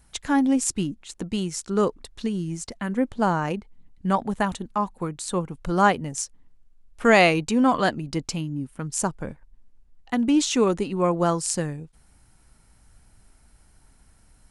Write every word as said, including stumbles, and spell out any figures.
kindly speech the beast looked pleased, and replied, not without an awkward sort of politeness, "Pray do not let me detain you from supper, and be sure that you are well served."